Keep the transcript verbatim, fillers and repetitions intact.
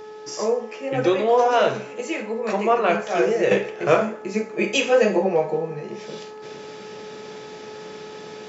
okay lah. You don't want. Is it you go home and take the pizza? Is it? Huh? Is it we eat first then go home or go home then eat first?